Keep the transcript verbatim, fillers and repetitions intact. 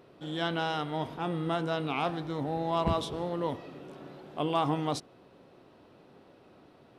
نبينا محمدًا عبده ورسوله. اللهم